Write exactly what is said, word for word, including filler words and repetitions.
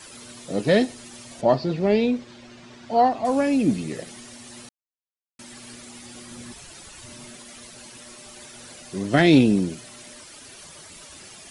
Okay? Horses rein or a reindeer? Vain.